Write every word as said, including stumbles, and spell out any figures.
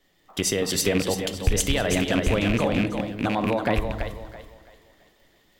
i seriesystemet och prestera egentligen på en gång när man vakar.